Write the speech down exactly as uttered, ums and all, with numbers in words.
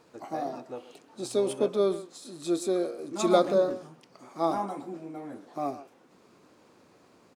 लगता है मतलब जैसे उसको तो जैसे चिल्लाता है हाँ हाँ